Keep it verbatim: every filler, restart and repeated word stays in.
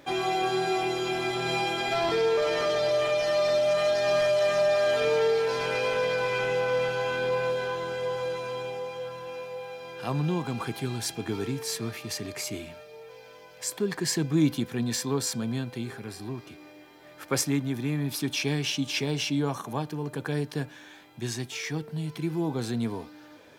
О многом хотелось поговорить Софье с Алексеем. Столько событий пронеслось с момента их разлуки. В последнее время все чаще и чаще ее охватывала какая-то безотчетная тревога за него.